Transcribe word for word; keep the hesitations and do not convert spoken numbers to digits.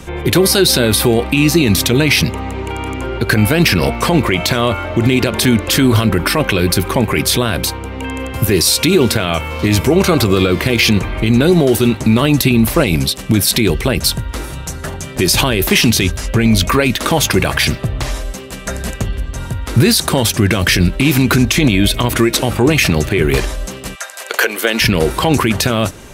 It also serves for easy installation. A conventional concrete tower would need up to two hundred truckloads of concrete slabs. This steel tower is brought onto the location in no more than nineteen frames with steel plates. This high efficiency brings great cost reduction. This cost reduction even continues after its operational period. A conventional concrete tower